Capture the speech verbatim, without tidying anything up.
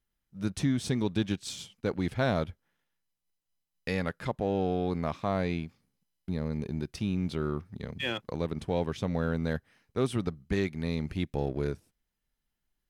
the two single digits that we've had and a couple in the high, you know, in, in the teens or, you know, yeah. eleven, twelve or somewhere in there, those were the big name people with